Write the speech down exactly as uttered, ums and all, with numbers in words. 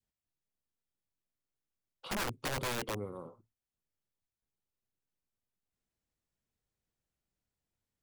多分行ったことないと思うな。